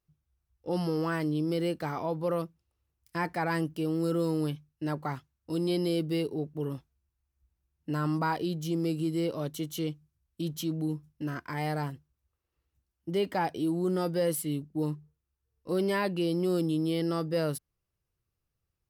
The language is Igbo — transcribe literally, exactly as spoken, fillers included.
ụmụ nwanyị mere ka ọ bụrụ akara nke nnwere onwe nakwa onye na-ebe ụkpụrụ na mgba iji megide ọchịchị ịchịgbu na Iran. Dịka iwu Nobel si kwuo, onye a ga-enye onyinye Nobel